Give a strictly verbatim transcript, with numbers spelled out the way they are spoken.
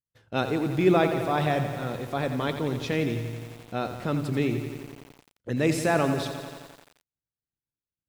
Uh, it would be like if I had uh, if I had Michael and Cheney uh, come to me, and they sat on this